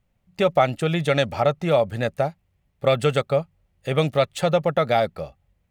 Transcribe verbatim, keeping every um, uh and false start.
ଆଦିତ୍ୟ ପାଞ୍ଚୋଲି ଜଣେ ଭାରତୀୟ ଅଭିନେତା, ପ୍ରଯୋଜକ ଏବଂ ପ୍ରଚ୍ଛଦପଟ ଗାୟକ ।